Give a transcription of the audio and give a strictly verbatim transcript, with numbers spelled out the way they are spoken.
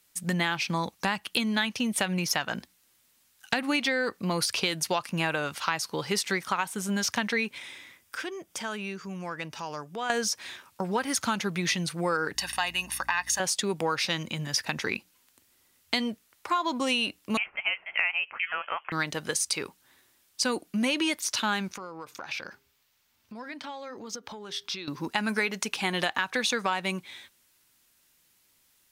the National back in nineteen seventy-seven. I'd wager most kids walking out of high school history classes in this country couldn't tell you who Morgentaler was or what his contributions were to fighting for access to abortion in this country. And probably most ignorant of this too. So maybe it's time for a refresher. Morgentaler was a Polish Jew who emigrated to Canada after surviving